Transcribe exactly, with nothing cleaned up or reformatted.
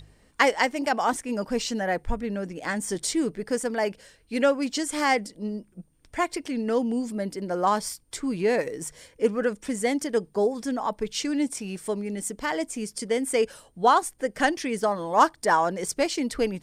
I, I think I'm asking a question that I probably know the answer to, because I'm like, you know, we just had n- practically no movement in the last two years. It would have presented a golden opportunity for municipalities to then say, whilst the country is on lockdown, especially in twenty